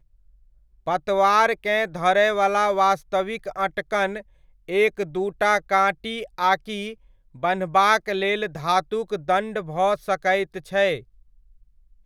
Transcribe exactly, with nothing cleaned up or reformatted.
पतवारकेँ धरयवला वास्तविक अँटकन एक दूटा काँटी आकि बन्हबाक लेल धातुक दण्ड भऽ सकैत छै।